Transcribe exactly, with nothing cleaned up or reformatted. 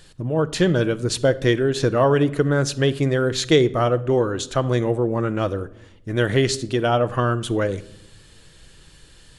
The more timid of the spectators had already commenced making their escape out of doors, tumbling over one another, in their haste to get out of harm's way.